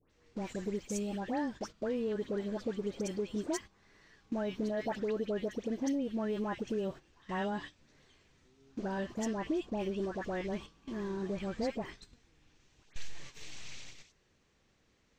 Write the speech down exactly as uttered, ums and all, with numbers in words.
यहाँको दृश्य हेर्नलाई सबै वरिपरि सबै दृश्यहरू देखिन्छ। म एकदम यतापट्टि वरिपरि जति पनि छ नि म यो माथिको यो हावा घर छ माथि त्यहाँदेखि म तपाईँहरूलाई देखाउँछु है त।